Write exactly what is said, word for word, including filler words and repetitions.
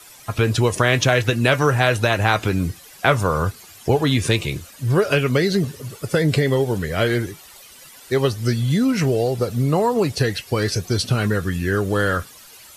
happen to a franchise that never has that happen ever. What were you thinking? An amazing thing came over me. I, it was the usual that normally takes place at this time every year, where